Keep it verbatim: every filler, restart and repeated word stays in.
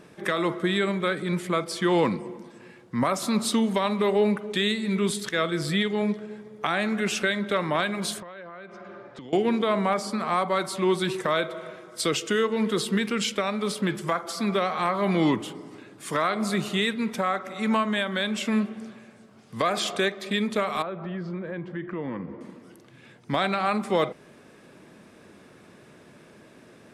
Galoppierende Inflation, Massenzuwanderung, Deindustrialisierung, eingeschränkter Meinungsfreiheit, drohender Massenarbeitslosigkeit, Zerstörung des Mittelstandes mit wachsender Armut. Fragen sich jeden Tag immer mehr Menschen, was steckt hinter all diesen Entwicklungen? Meine Antwort: